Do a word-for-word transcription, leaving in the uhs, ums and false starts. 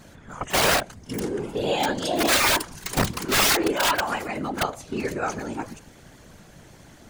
Yeah, yeah. You know, I don't like red bubble belts here, do I really have to?